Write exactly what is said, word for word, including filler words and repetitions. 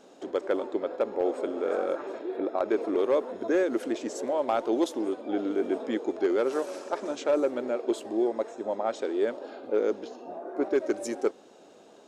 برك انتم تتبعوا في في الاعداد في الاوروب بدا لو فليشيسمون معناتها وصلوا للبيك وبداوا يرجعوا. احنا ان شاء الله من اسبوع ماكسيموم عشرة ايام بوتيتر تزيد